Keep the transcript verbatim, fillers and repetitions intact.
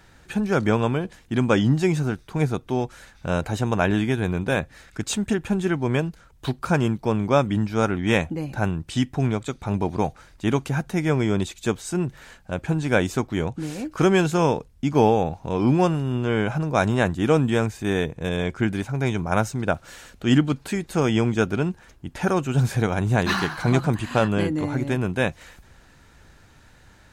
편지와 명함을 이른바 인증샷을 통해서 또 어, 다시 한번 알려지게 됐는데 그 친필 편지를 보면 북한 인권과 민주화를 위해 네. 단 비폭력적 방법으로 이렇게 하태경 의원이 직접 쓴 편지가 있었고요. 네. 그러면서 이거 응원을 하는 거 아니냐 이제 이런 뉘앙스의 글들이 상당히 좀 많았습니다. 또 일부 트위터 이용자들은 이 테러 조장 세력 아니냐 이렇게 강력한 비판을 또 하기도 했는데